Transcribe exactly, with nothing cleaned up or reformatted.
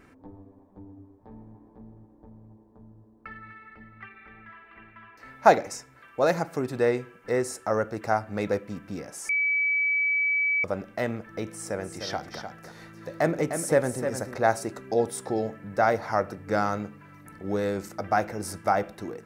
Hi guys, what I have for you today is a replica made by P P S of an M eight seventy shotgun. The M eight seventy is a classic old-school die-hard gun with a biker's vibe to it.